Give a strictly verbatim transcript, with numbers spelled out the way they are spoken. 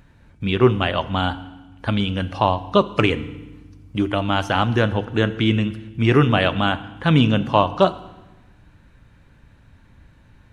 มีรุ่นใหม่ออกมาถ้ามีเงินพอก็เปลี่ยนอยู่ต่อมาสามเดือนหกเดือนปีหนึ่งมีรุ่นใหม่ออกมาถ้ามีเงินพอก็